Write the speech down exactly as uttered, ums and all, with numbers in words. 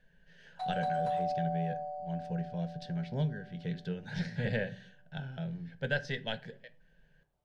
I don't know that he's going to be at one forty-five for too much longer if he keeps doing that. Yeah. um, but that's it. Like,